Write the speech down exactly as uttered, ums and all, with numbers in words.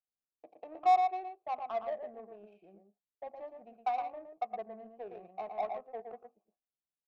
It incorporates some other innovations such as refinement of the metering and autofocus systems.